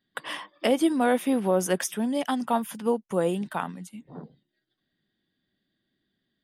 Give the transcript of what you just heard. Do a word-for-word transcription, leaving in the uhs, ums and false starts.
Eddie Murphy was extremely uncomfortable playing comedy.